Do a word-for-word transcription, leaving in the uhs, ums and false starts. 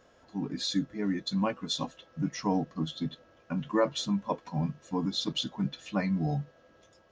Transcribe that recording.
Apple is superior to Microsoft, the troll posted, and grabbed some popcorn for the subsequent flame war.